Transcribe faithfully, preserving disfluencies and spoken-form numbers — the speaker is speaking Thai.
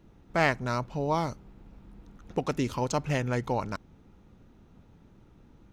แปลกนะเพราะว่าปกติเขาจะแพลนอะไรก่อนนะ